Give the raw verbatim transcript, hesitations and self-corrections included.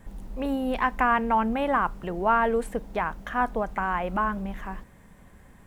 มีอาการนอนไม่หลับหรือว่ารู้สึกอยากฆ่าตัวตายบ้างไหมคะ